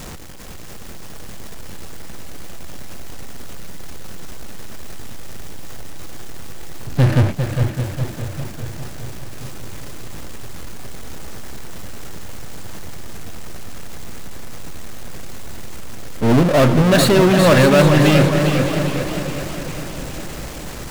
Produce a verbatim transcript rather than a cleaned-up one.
Oğlum aklımda şey oyunu var ya, ben bileyim.